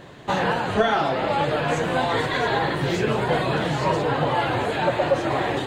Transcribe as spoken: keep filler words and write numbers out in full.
Proud.